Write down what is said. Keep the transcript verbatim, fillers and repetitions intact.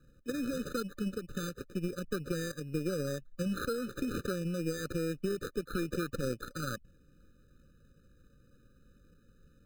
It is a substance attached to the upper jaw of the whale and serves to strain the water which the creature takes up.